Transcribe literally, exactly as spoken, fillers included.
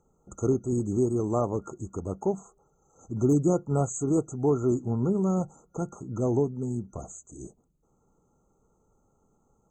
Открытые двери лавок и кабаков глядят на свет Божий уныло, как голодные пасти.